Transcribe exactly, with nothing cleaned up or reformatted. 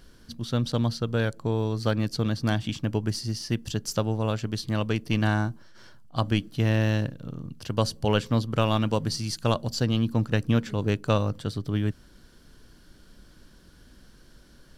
Způsobem sama sebe jako za něco nesnášíš, nebo bys si představovala, že bys měla být jiná, aby tě třeba společnost brala, nebo aby si získala ocenění konkrétního člověka, často to bývá.